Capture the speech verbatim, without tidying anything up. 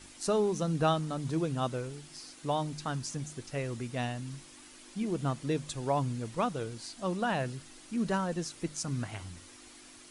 Souls undone, undoing others, long time since the tale began. You would not live to wrong your brothers, O lad, you died as fits a man.